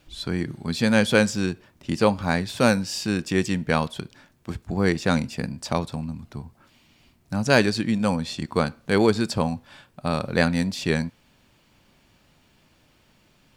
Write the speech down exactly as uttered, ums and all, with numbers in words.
所以我现在算是体重还算是接近标准，不不会像以前超重那么多。然后再来就是运动的习惯，对我也是从呃两年前